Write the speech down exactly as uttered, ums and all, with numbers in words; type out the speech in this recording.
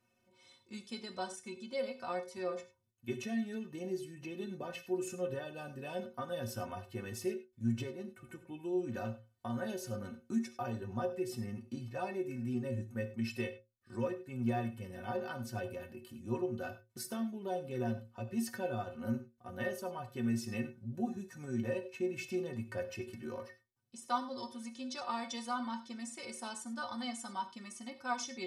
Ülkede baskı giderek artıyor. Geçen yıl Deniz Yücel'in başvurusunu değerlendiren Anayasa Mahkemesi, Yücel'in tutukluluğuyla anayasanın üç ayrı maddesinin ihlal edildiğine hükmetmişti. Reutlinger General Anzeiger'deki yorumda İstanbul'dan gelen hapis kararının Anayasa Mahkemesi'nin bu hükmüyle çeliştiğine dikkat çekiliyor. İstanbul otuz ikinci Ağır Ceza Mahkemesi esasında Anayasa Mahkemesi'ne karşı bir